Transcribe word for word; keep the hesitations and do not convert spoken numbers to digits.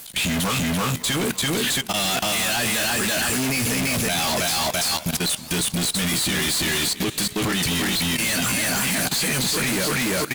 humor, humor to it, to it, to uh, uh, and I, I, I, I anything about, about, about this, this, this mini series, series, looked at the review, and, and I have to say I'm pretty, uh, pretty, uh,